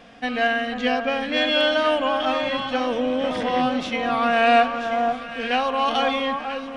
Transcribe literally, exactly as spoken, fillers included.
على جبل لرأيته خاشعا لرأيت